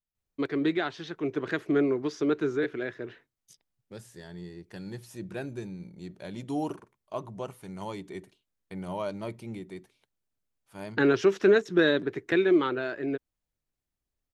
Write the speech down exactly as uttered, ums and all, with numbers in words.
ما كان بيجي على الشاشة كنت بخاف منه، بص مات ازاي في الآخر. بس يعني كان نفسي براندن يبقى ليه دور اكبر في ان هو يتقتل، ان هو النايت كينج يتقتل، فاهم؟ أنا شفت ناس ب- بتتكلم على إن